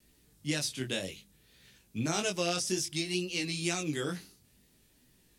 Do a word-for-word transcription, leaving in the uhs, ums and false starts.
yesterday. None of us is getting any younger.